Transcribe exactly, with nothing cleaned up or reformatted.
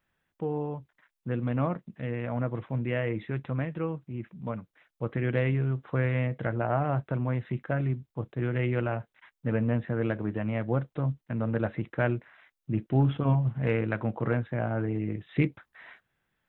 del menor eh, a una profundidad de dieciocho metros y bueno, posterior a ello fue trasladada hasta el muelle fiscal y posterior a ello a las dependencias de la Capitanía de Puerto, en donde la fiscal dispuso eh, la concurrencia de S I P